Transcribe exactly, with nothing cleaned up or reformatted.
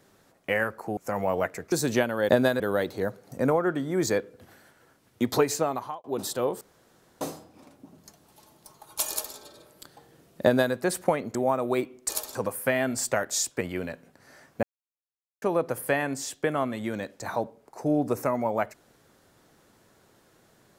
air-cooled thermoelectric. This is a generator, and then it right here. In order to use it, you place it on a hot wood stove. And then at this point, you want to wait till the fan starts spinning the unit. Now, you'll let the fan spin on the unit to help cool the thermoelectric.